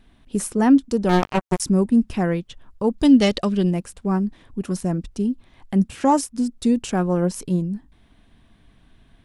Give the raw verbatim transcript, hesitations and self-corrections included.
He slammed the door of the smoking carriage, opened that of the next one, which was empty, and thrust the two travelers in.